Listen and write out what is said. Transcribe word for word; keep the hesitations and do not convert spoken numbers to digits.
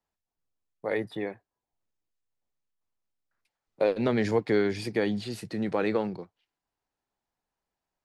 Ouais, Haïti, ouais. Heu, non, mais je vois que je sais qu'Haïti, c'est tenu par les gangs, quoi.